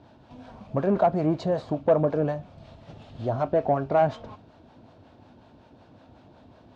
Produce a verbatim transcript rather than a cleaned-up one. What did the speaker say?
Material काफ़ी rich है, super material है। यहाँ पे कॉन्ट्रास्ट